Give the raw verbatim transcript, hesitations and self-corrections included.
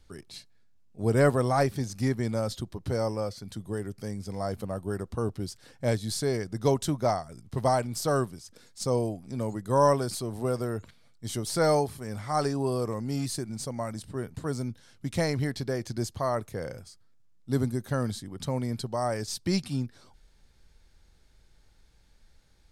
rich. Whatever life is giving us to propel us into greater things in life and our greater purpose, as you said, the go-to God, providing service. So, you know, regardless of whether it's yourself in Hollywood or me sitting in somebody's prison, we came here today to this podcast, Living Good Currency, with Tony and Tobias, speaking